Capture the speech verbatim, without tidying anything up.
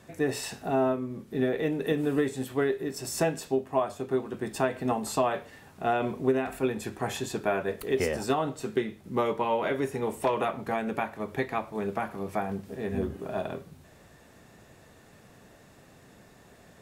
This, um, you know, in, in the regions where it's a sensible price for people to be taken on site um, without feeling too precious about it. It's yeah. designed to be mobile. Everything will fold up and go in the back of a pickup or in the back of a van, you know. Uh,